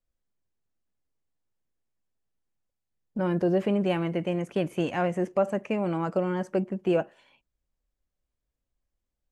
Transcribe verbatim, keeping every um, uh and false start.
No, entonces definitivamente tienes que ir. Sí, a veces pasa que uno va con una expectativa.